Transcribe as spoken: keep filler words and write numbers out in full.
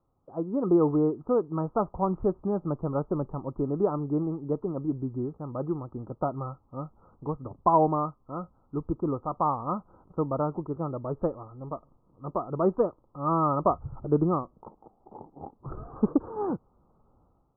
I gain a bit of weight, so my self-consciousness macam rasa macam, okay, maybe I'm gaining, getting a bit bigger, kan baju makin ketat mah, ha? Gua sudah pau mah, ha? Lu fikir lu siapa, ha? So badan aku kira ada bicep lah, nampak? Nampak ada bicep, ha, nampak? Ada dengar.